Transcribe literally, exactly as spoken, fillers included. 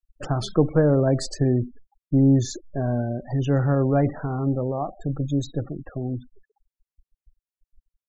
classical player likes to use uh, his or her right hand a lot to produce different tones.